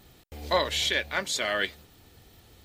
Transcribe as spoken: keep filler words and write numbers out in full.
Oh shit, I'm sorry.